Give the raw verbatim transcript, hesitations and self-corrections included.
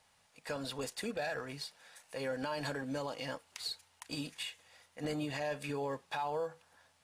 It comes with two batteries. They are nine hundred milliamps each. And then you have your power